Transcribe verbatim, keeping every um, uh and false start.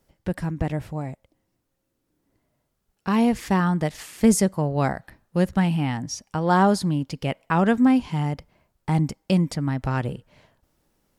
become better for it. I have found that physical work with my hands allows me to get out of my head and into my body.